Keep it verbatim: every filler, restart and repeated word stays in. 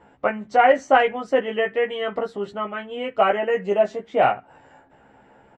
पंचायत सहायकों से रिलेटेड यहाँ पर सूचना मांगी है। कार्यालय जिला शिक्षा